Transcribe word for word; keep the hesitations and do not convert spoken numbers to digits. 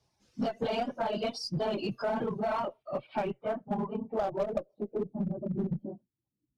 The player pilots the Ikaruga fighter, moving to avoid obstacles under the beam set.